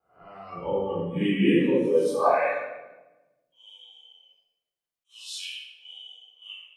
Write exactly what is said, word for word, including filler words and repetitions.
Ah, o vivir con todo eso.